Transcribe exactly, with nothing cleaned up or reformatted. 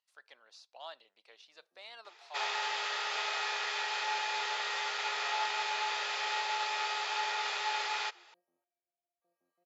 freaking responded because she's a fan of the pod.